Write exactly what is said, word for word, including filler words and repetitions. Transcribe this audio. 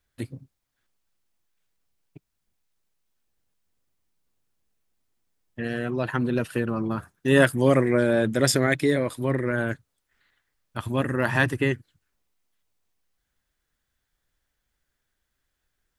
آه، والله الحمد لله بخير. والله ايه اخبار آه، الدراسة معاك؟ ايه واخبار آه، اخبار حياتك ايه؟